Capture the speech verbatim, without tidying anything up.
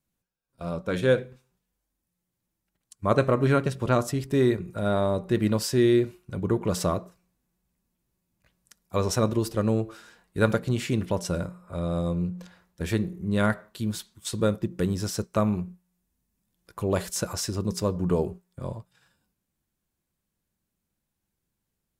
Uh, takže máte pravdu, že na těch spořádcích ty, uh, ty výnosy budou klesat, ale zase na druhou stranu je tam taky nižší inflace, um, takže nějakým způsobem ty peníze se tam jako lehce asi zhodnocovat budou. Jo.